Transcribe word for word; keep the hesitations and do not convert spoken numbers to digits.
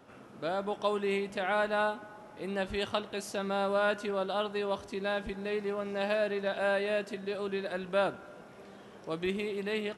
باب قوله تعالى: إن في خلق السماوات والأرض واختلاف الليل والنهار لآيات لأولي الألباب. وبه إليه